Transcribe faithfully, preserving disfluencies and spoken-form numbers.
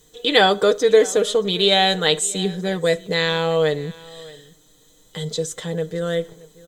you know, go through their social media and like see who they're with now and and just kind of be like,